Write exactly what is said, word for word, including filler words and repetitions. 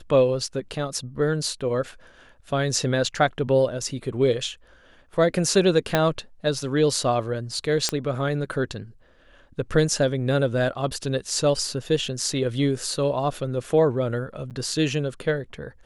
suppose that Count Bernstorff finds him as tractable as he could wish, for I consider the Count as the real sovereign, scarcely behind the curtain, the Prince having none of that obstinate self-sufficiency of youth so often the forerunner of decision of character.